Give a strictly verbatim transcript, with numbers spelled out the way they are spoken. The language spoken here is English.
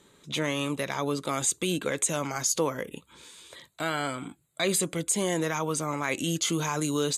dream that I was going to speak or tell my story. Um, I used to pretend that I was on like E! True Hollywood